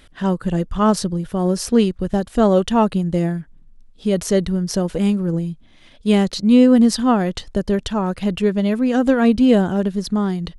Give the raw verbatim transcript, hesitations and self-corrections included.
How could I possibly fall asleep with that fellow talking there? He had said to himself angrily, yet knew in his heart that their talk had driven every other idea out of his mind.